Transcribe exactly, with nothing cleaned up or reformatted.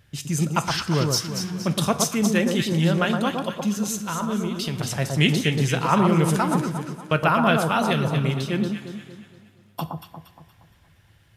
ich diesen Absturz. Und trotzdem denke ich mir, mein Gott, ob dieses arme Mädchen, was heißt Mädchen, diese arme junge Frau, aber damals war sie ja noch ein Mädchen, ob